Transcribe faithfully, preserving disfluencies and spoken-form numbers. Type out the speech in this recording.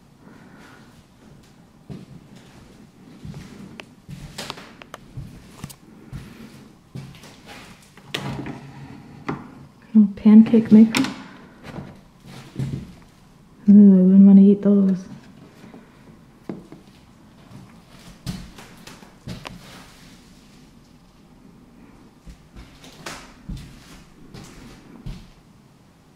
Little pancake maker. Ooh, I wouldn't want to eat those.